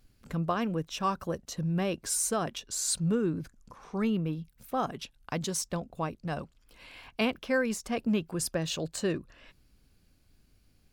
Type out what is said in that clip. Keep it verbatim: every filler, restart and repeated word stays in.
combined with chocolate to make such smooth, creamy fudge? I just don't quite know. Aunt Carrie's technique was special, too.